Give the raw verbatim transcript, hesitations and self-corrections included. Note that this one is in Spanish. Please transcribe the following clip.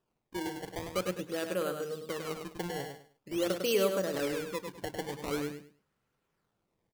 Bastante reciclada, pero dándole un tono así como divertido para la audiencia que está como Fabi.